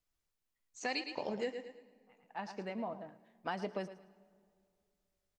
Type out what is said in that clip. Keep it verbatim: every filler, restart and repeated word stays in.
Misericórdia. Acho que demora. Mas depois